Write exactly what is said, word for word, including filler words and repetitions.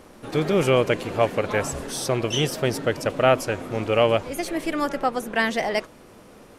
Tu dużo takich ofert jest. Sądownictwo, inspekcja pracy, mundurowe. Jesteśmy firmą typowo z branży elektrycznej.